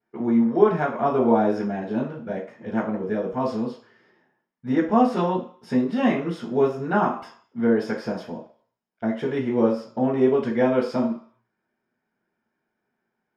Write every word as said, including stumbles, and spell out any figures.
we would have otherwise imagined, like it happened with the other apostles, the apostle Saint James was not very successful. Actually, he was only able to gather some